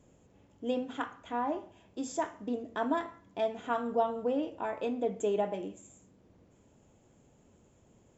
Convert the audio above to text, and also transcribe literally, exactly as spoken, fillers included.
Lim Hak Tai Ishak Bin Ahmad and Han Guangwei are in the database